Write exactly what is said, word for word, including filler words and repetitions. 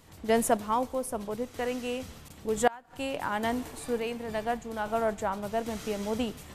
जनसभाओं को संबोधित करेंगे। गुजरात के आनंद, सुरेंद्र नगर, जूनागढ़ और जामनगर में पीएम मोदी